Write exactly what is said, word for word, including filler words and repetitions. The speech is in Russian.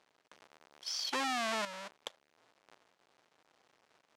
семь минут.